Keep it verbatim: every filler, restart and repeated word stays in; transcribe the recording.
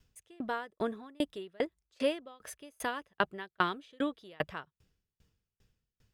इसके बाद उन्होंने केवल छह बॉक्स के साथ अपना काम शुरू किया था।